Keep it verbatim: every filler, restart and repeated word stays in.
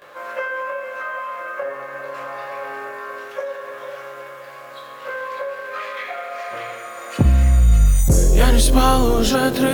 Я не спал уже три